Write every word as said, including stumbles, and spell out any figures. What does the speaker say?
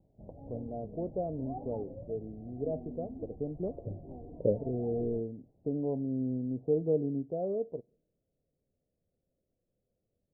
con la cuota mensual de mi gráfica, por ejemplo, sí. eh, tengo mi, mi sueldo limitado por